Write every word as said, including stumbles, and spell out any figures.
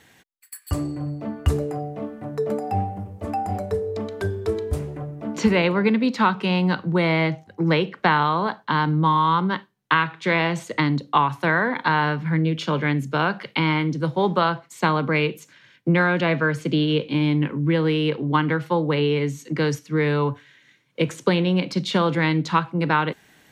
Today, we're going to be talking with Lake Bell, a mom, actress, and author of her new children's book. And the whole book celebrates neurodiversity in really wonderful ways, goes through explaining it to children, talking about it